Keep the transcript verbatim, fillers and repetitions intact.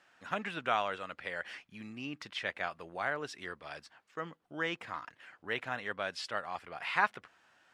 hundreds of dollars on a pair, you need to check out the wireless earbuds from Raycon. Raycon earbuds start off at about half the price